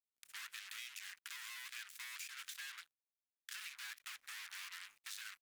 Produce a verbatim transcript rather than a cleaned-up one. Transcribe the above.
Endangered tow road and fall Chinook salmon. Cutting back outdoor watering is an